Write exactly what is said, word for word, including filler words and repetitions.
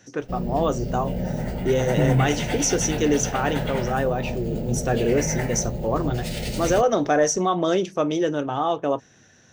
super famosa e tal, e é, é mais difícil, assim, que eles parem pra usar, eu acho, o Instagram, assim, dessa forma, né? Mas ela não, parece uma mãe de família normal, que ela